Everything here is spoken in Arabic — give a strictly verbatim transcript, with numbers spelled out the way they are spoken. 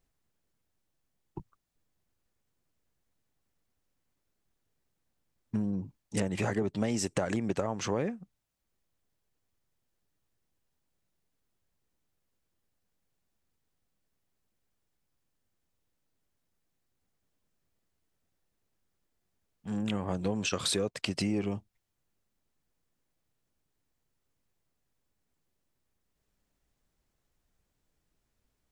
مم. يعني في حاجة بتميز التعليم بتاعهم شوية؟ مم. وعندهم شخصيات كتير.